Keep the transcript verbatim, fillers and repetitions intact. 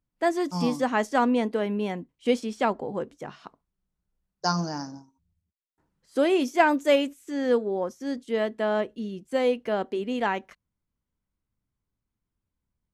但是其实还是要面对面，哦、学习效果会比较好。当然了。所以像这一次，我是觉得以这个比例来看。